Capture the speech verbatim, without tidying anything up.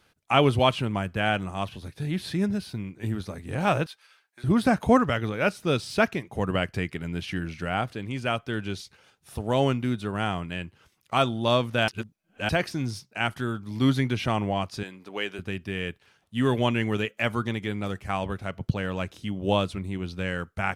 I was watching with my dad in the hospital. I was like, are you seeing this? And he was like, yeah, that's, who's that quarterback? I was like, that's the second quarterback taken in this year's draft. And he's out there just throwing dudes around. And I love that. The Texans, after losing Deshaun Watson the way that they did, you were wondering, were they ever going to get another caliber type of player like he was when he was there back